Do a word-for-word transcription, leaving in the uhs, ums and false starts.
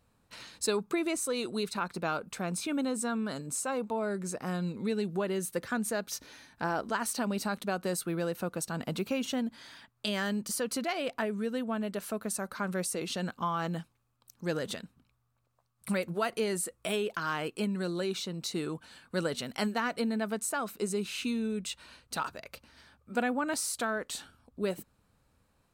So previously, we've talked about transhumanism and cyborgs and really what is the concept. Uh, last time we talked about this, we really focused on education. And so today, I really wanted to focus our conversation on religion. Right? What is A I in relation to religion? And that in and of itself is a huge topic. But I want to start with